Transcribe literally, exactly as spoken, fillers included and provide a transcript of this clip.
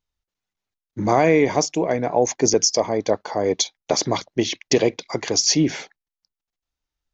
Mei, hast du eine aufgesetzte Heiterkeit, das macht mich direkt aggressiv.